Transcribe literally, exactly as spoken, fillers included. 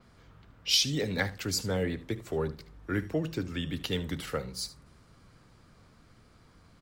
She and actress Mary Pickford reportedly became good friends.